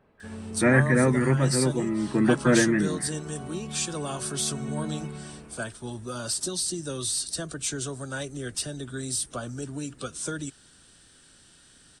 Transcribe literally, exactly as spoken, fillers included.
Cada creado mi ropa solo con, con Doctor M. Builds in midweek should allow for some warming. In fact, we'll uh, still see those temperatures overnight near ten degrees by midweek, but thirty.